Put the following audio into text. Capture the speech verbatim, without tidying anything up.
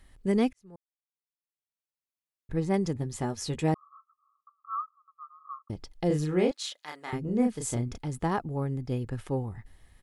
The next morning presented themselves to dress it as rich and magnificent as that worn the day before.